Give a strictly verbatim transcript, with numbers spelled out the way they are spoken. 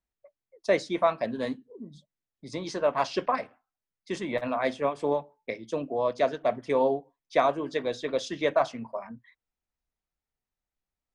在西方很多人已经意识到它失败了，就是原来说说给中国加入 W T O， 加入这个这个世界大循环，